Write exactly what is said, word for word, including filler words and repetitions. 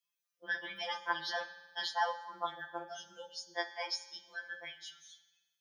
La primera fase estava formada per dos grups de tres i quatre països.